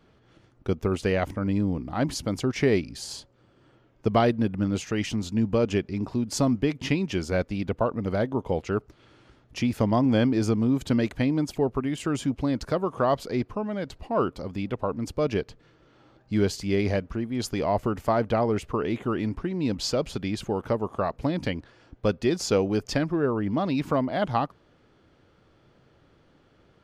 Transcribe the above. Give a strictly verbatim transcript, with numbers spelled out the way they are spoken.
Good Thursday afternoon. I'm Spencer Chase. The Biden administration's new budget includes some big changes at the Department of Agriculture. Chief among them is a move to make payments for producers who plant cover crops a permanent part of the department's budget. U S D A had previously offered five dollars per acre in premium subsidies for cover crop planting, but did so with temporary money from ad hoc